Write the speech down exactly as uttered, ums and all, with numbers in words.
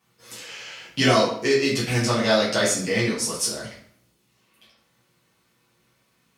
You know, it, it depends on a guy like Dyson Daniels, let's say.